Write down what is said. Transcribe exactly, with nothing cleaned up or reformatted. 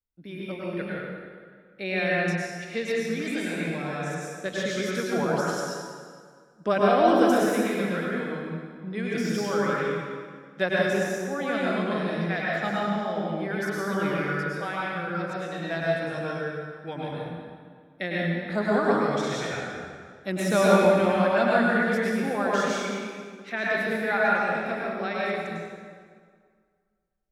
be a leader. And his reasoning was that she was divorced, but all of us sitting in the room knew the story that this poor young woman had come home years earlier to find her husband in bed with another woman, and her world was shattered. And so, you know, a number of years before, she had to figure out how to pick up her life